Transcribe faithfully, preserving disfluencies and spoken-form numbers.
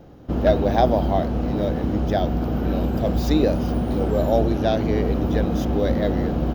that will have a heart, you know, and reach out, you know, come see us. You know, we're always out here in the General Square area.